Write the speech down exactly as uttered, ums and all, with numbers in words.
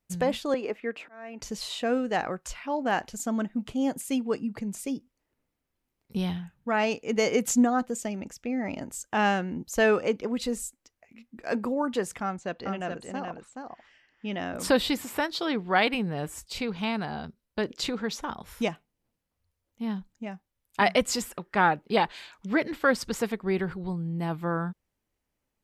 especially if you're trying to show that or tell that to someone who can't see what you can see. Yeah. Right. It's not the same experience. Um, so it, which is a gorgeous concept, concept in, and of, in and of itself, you know? So she's essentially writing this to Hannah, but to herself. Yeah. Yeah. Yeah. I, it's just, oh God. Yeah. Written for a specific reader who will never